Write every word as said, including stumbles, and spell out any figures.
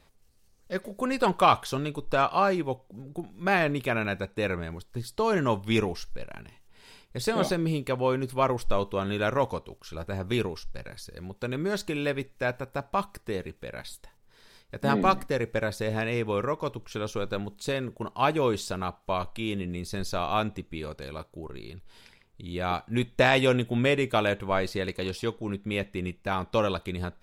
Ei, kun, kun niitä on kaksi, on niinku tää aivo, kun mä en ikänä näitä termejä, mutta siis toinen on virusperäinen. Ja se on Joo. se, mihinkä voi nyt varustautua niillä rokotuksilla, tähän virusperäiseen, mutta ne myöskin levittää tätä bakteeriperäistä. Ja tähän mm. bakteeriperäiseenhän ei voi rokotuksilla suojata, mutta sen kun ajoissa nappaa kiinni, niin sen saa antibiooteilla kuriin. Ja nyt tämä ei ole niin kuin medical advice, eli jos joku nyt miettii, niin tämä on todellakin ihan